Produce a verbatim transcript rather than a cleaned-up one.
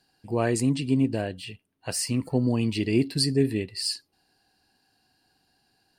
iguais em dignidade, assim como em direitos e deveres.